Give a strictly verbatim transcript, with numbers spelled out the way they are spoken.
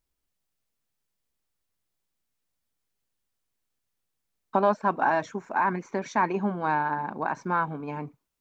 خلاص، هبقى اشوف اعمل سيرش عليهم و... واسمعهم يعني.